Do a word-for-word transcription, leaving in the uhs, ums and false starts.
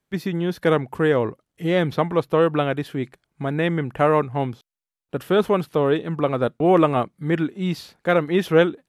B C News Karam Creole. Here am sample story blanga this week. My name is Tyrone Holmes. That first one story in blanga that war langa Middle East Karam Israel